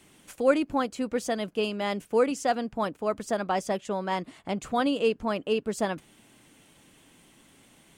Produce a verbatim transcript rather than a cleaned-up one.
forty point two percent of gay men, forty-seven point four percent of bisexual men, and twenty-eight point eight percent of